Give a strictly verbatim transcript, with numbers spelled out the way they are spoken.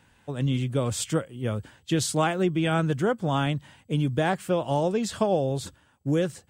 and you go straight, you know, just slightly beyond the drip line, and you backfill all these holes with